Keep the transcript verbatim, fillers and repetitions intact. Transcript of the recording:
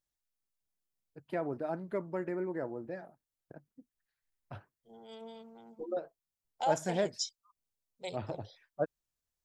क्या बोलते हैं, अनकंफर्टेबल को क्या बोलते हैं? हम्म, थोड़ा असहज। असहज। बिल्कुल।